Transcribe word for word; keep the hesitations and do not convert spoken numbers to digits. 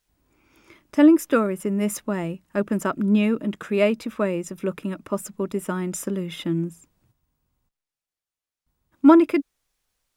Telling stories in this way opens up new and creative ways of looking at possible design solutions. Monica